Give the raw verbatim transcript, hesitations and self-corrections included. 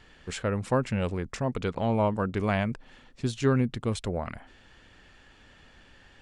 which had unfortunately trumpeted all over the land his journey to Costaguana.